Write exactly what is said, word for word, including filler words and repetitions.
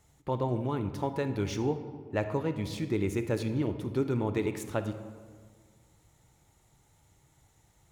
Pendant au moins une trentaine de jours, la Corée du Sud et les États-Unis ont tous deux demandé l'extradition